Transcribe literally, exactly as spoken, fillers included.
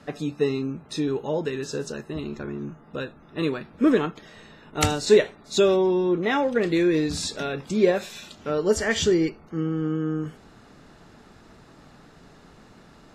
wacky thing to all data sets, I think. I mean, but anyway, moving on. Uh, so yeah, so now what we're going to do is uh, D F. Uh, let's actually... Um,